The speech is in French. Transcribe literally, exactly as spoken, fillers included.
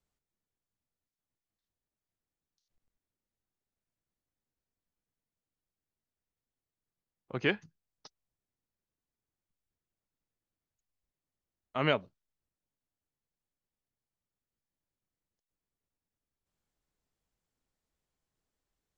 Ok. Ah merde.